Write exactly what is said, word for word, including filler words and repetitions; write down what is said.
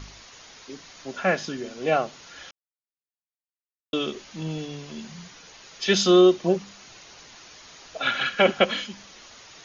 不太是原谅。是嗯，其实不。